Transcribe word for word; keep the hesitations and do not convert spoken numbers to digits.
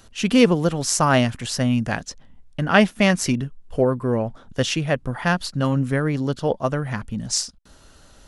She gave a little sigh after saying that, and I fancied, poor girl, that she had perhaps known very little other happiness.